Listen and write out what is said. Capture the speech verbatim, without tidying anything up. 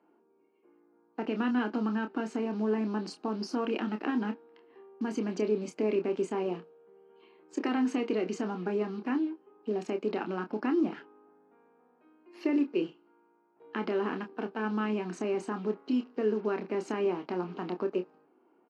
Bagaimana atau mengapa saya mulai mensponsori anak-anak masih menjadi misteri bagi saya. Sekarang saya tidak bisa membayangkan bila saya tidak melakukannya. Felipe adalah anak pertama yang saya sambut di keluarga saya dalam tanda kutip.